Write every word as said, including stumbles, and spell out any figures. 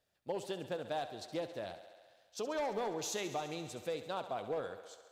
Most independent Baptists get that. So we all know we're saved by means of faith, not by works.